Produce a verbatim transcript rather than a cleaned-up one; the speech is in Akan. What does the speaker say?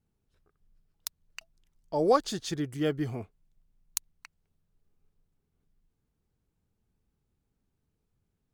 Ɔwɔ kyekyere dua bi ho.